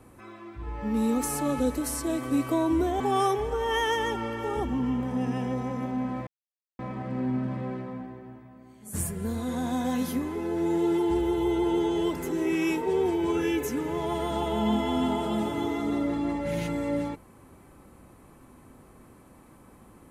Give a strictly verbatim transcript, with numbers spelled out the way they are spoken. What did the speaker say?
Mio sole, tu segui con me, con me, con me. Знаю, ты уйдешь,